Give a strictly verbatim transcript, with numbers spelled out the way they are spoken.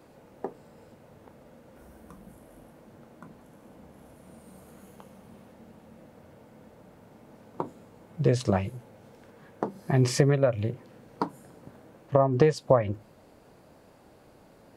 this line, and similarly from this point